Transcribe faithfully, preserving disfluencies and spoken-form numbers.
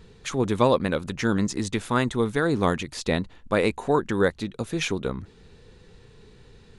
Actual development of the Germans is defined to a very large extent by a court-directed officialdom.